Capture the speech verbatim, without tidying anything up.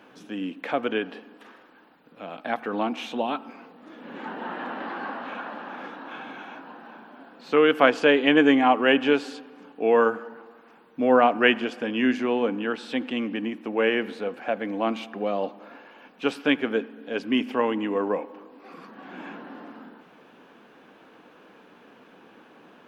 It's the coveted uh, after lunch slot. So if I say anything outrageous or more outrageous than usual and you're sinking beneath the waves of having lunched well, just think of it as me throwing you a rope.